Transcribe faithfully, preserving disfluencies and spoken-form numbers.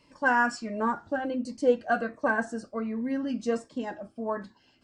class, you're not planning to take other classes, or you really just can't afford